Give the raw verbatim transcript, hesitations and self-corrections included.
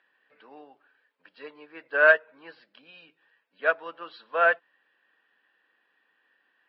Иду, где не видать низги, я буду звать